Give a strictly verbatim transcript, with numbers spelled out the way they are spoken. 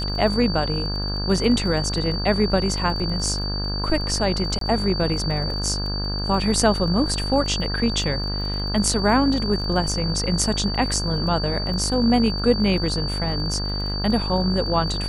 Everybody was interested in everybody's happiness, quick-sighted to everybody's merits, thought herself a most fortunate creature, and surrounded with blessings in such an excellent mother and so many good neighbors and friends, and a home that wanted